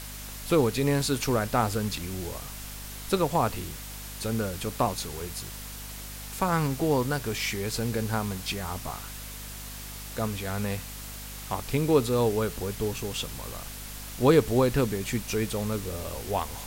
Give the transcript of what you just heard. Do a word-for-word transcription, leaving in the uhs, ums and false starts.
所以我今天是出来大声疾呼啊，这个话题真的就到此为止，放过那个学生跟他们家吧。干不起呢？好，听过之后我也不会多说什么了，我也不会特别去追踪那个网